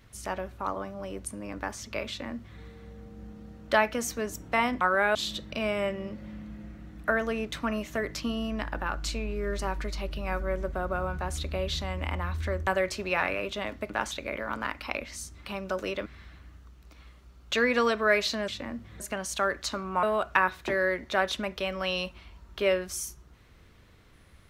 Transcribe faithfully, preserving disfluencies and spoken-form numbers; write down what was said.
instead of following leads in the investigation. Dicus was bent in early twenty thirteen, about two years after taking over the Bobo investigation and after another T B I agent, big investigator on that case, became the lead. Jury deliberation is going to start tomorrow after Judge McGinley gives